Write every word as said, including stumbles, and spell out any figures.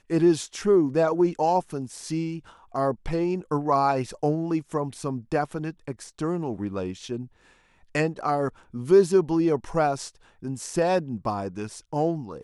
It is true that we often see our pain arise only from some definite external relation, and are visibly oppressed and saddened by this only.